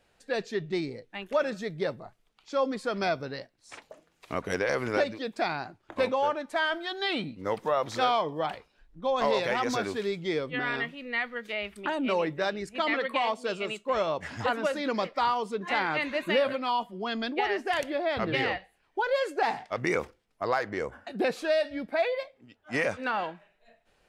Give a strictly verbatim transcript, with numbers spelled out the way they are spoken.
that you did. Thank what you. did you give her? Show me some evidence. Okay, the evidence. Take your time. Take okay. all the time you need. No problem, sir. All right. Go ahead. Oh, okay. How yes, much did he give, Your Honor, he never gave me I know anything. he doesn't. He's he coming across as a anything. scrub. I've seen him a thousand times. And, and living off women. Yes. What is that you're handing? A bill. Yes. What is that? A bill. A light bill. The shed you paid it? Yeah. No.